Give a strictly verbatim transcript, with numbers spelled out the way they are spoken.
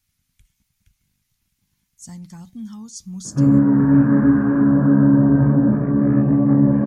Sein Gartenhaus musste